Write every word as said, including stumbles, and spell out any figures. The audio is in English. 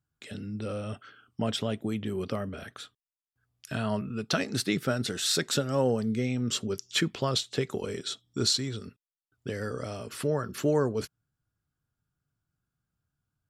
and uh, much like we do with our backs. Now, the Titans defense are six and oh in games with two plus takeaways this season. They're uh, four and four with